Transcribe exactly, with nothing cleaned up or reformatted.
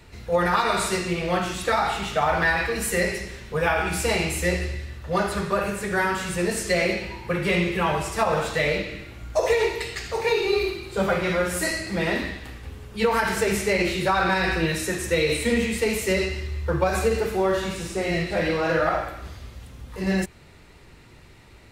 Or an auto sit, meaning once you stop, she should automatically sit without you saying sit. Once her butt hits the ground, she's in a stay. But again, you can always tell her stay. Okay, okay. So if I give her a sit command, you don't have to say stay. She's automatically in a sit stay. As soon as you say sit, her butt's hit the floor, she's to stay until you let her up. And then